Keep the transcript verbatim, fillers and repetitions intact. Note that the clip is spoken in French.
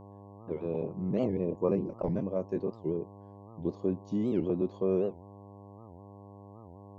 Heu, mais mais voilà, il a quand même raté d'autres, heu, d'autres tirs, d'autres